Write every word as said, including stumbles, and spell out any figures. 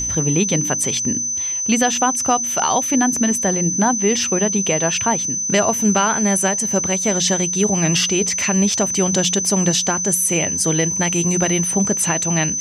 Privilegien verzichten. Lisa Schwarzkopf, auch Finanzminister Lindner will Schröder die Gelder streichen. Wer offenbar an der Seite verbrecherischer Regierungen steht, kann nicht auf die Unterstützung des Staates zählen, so Lindner gegenüber den Funke-Zeitungen.